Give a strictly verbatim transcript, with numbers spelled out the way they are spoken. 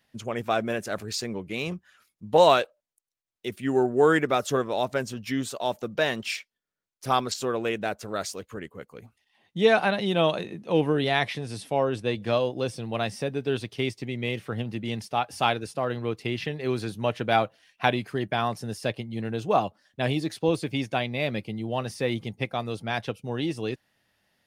twenty-five minutes every single game. But if you were worried about sort of offensive juice off the bench, Thomas sort of laid that to rest like pretty quickly. Yeah, and you know, overreactions as far as they go. Listen, when I said that there's a case to be made for him to be inside of the starting rotation, it was as much about how do you create balance in the second unit as well. Now, he's explosive, he's dynamic, and you want to say he can pick on those matchups more easily.